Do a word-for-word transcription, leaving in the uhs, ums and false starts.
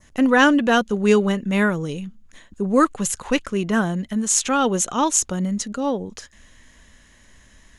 and round about the wheel went merrily. The work was quickly done, and the straw was all spun into gold.